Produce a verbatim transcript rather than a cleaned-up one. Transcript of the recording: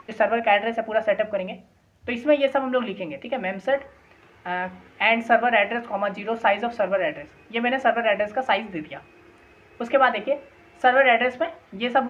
Server का address है पूरा सेटअप करेंगे तो इसमें ये सब हम लोग लिखेंगे, ठीक है। मेमसेट and server address comma zero size of server address, ये मैंने सर्वर एड्रेस का साइज़ दे दिया। उसके बाद देखिए सर्वर एड्रेस में ये सब